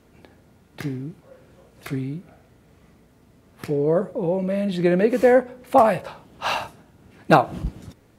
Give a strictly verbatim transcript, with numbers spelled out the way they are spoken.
two, three, four. Oh man, she's gonna make it there. Five. Now,